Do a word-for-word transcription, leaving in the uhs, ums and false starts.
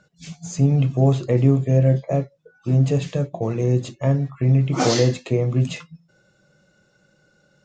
Sim was educated at Winchester College and Trinity College, Cambridge.